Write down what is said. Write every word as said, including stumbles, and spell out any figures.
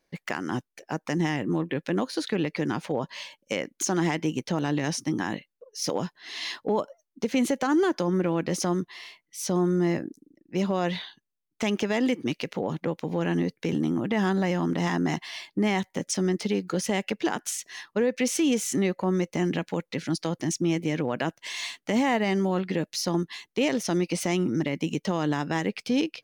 att, att den här målgruppen också skulle kunna få eh, sådana här digitala lösningar. Så. Och det finns ett annat område som, som eh, vi har tänker väldigt mycket på då på våran utbildning, och det handlar ju om det här med nätet som en trygg och säker plats. Och det är precis nu kommit en rapport från Statens medieråd att det här är en målgrupp som dels har mycket sämre digitala verktyg